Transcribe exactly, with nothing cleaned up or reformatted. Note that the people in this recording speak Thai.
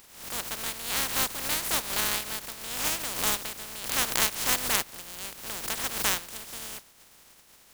ประมาณนี้ค่ะคุณแม่ส่งไลน์มาตรงนี้ให้หนูลองไปตรงนี้ทำแอคชั่นแบบนี้หนูก็ทำตามที่พี่